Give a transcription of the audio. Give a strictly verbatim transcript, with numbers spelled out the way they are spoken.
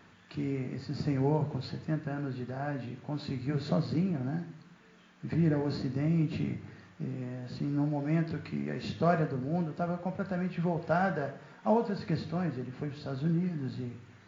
que esse senhor com setenta anos de idade conseguiu sozinho, né, vir ao Ocidente, é, assim, num momento que a história do mundo estava completamente voltada a outras questões. Ele foi para os Estados Unidos e